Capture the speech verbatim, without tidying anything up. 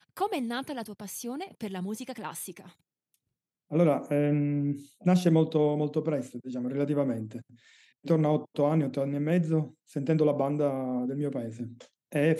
Come è nata la tua passione per la musica classica? Allora, ehm, nasce molto, molto presto, diciamo, relativamente. Intorno a otto anni, otto anni e mezzo, sentendo la banda del mio paese. E